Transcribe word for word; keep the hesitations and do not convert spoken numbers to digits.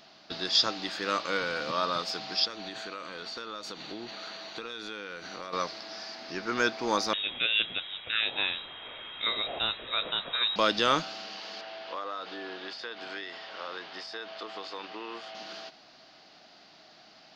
de chaque différent heure. Voilà, c'est pour chaque différent heure. Celle-là, c'est pour treize heures. Voilà. Je peux mettre tout ensemble. Badian. Voilà, du dix-sept V. Voilà, dix-sept soixante-douze.